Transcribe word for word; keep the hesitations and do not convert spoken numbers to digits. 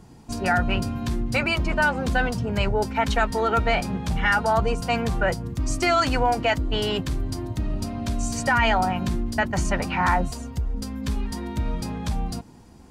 C R V. Maybe in two thousand seventeen they will catch up a little bit and have all these things, but still you won't get the styling that the Civic has.